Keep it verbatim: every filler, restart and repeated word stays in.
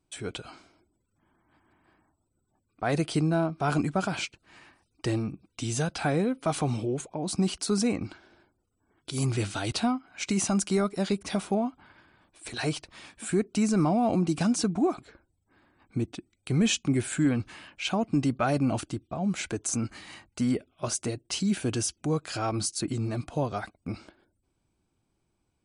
führte. Beide Kinder waren überrascht, denn dieser Teil war vom Hof aus nicht zu sehen. »Gehen wir weiter?« stieß Hans-Georg erregt hervor. »Vielleicht führt diese Mauer um die ganze Burg.« Mit gemischten Gefühlen schauten die beiden auf die Baumspitzen, die aus der Tiefe des Burggrabens zu ihnen emporragten.